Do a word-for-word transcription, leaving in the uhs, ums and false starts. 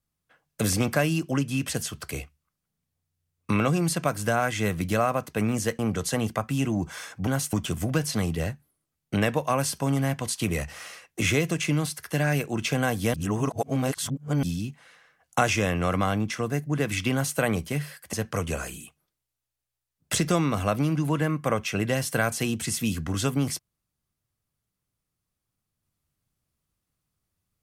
Vznikají u lidí předsudky. Mnohým se pak zdá, že vydělávat peníze jim do cenných papírů buď vůbec nejde, nebo alespoň ne poctivě, že je to činnost, která je určena jen lidí a že normální člověk bude vždy na straně těch, kteří se prodělají. Přitom hlavním důvodem, proč lidé ztrácejí při svých burzovních